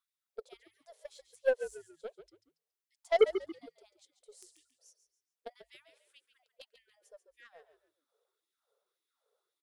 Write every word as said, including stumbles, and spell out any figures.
congenital deficiency of a subject, a total inattention to sleeps, and a very frequent ignorance of grammar.